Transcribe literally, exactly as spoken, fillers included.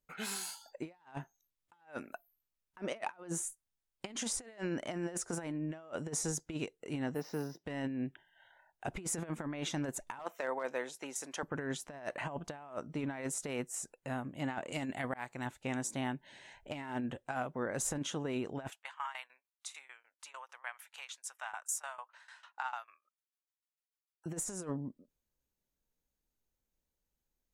Yeah. Um, I mean, I was interested in, in this because I know this is, be, you know, this has been a piece of information that's out there where there's these interpreters that helped out the United States um, in in Iraq and Afghanistan, and uh, were essentially left behind to deal with the ramifications of that. So um, this is a